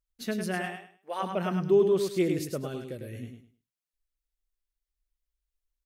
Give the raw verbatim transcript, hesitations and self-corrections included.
हैं, वहां पर हम दो दो स्केल इस्तेमाल कर रहे हैं।